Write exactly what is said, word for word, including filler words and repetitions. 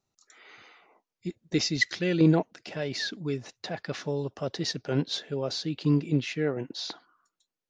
This is clearly not the case with takaful participants who are seeking insurance.